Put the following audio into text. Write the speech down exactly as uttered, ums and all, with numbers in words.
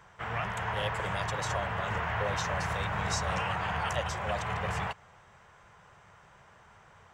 Run? Yeah, pretty much. I just try and run. Always try and feed me, so that's always good to get a few